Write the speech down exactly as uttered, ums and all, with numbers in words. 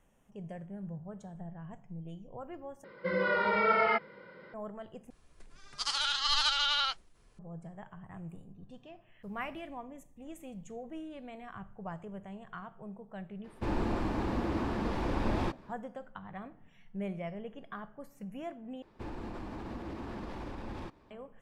कि दर्द में बहुत ज़्यादा राहत मिलेगी। और भी बहुत नॉर्मल इतनी बहुत ज़्यादा आराम देंगी। ठीक है, तो माय डियर मॉमीज़, प्लीज़ ये जो भी ये मैंने आपको बातें बताई हैं आप उनको कंटिन्यू, हद तक आराम मिल जाएगा। लेकिन आपको सीवियर नीड हो